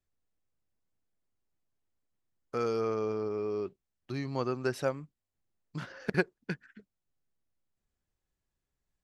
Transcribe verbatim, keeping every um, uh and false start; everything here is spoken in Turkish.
Ee, Duymadım desem